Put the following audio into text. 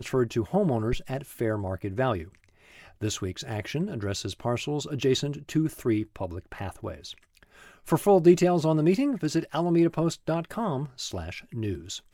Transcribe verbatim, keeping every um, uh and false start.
transferred to homeowners at fair market value. This week's action addresses parcels adjacent to three public pathways. For full details on the meeting, visit alameda post dot com slash news.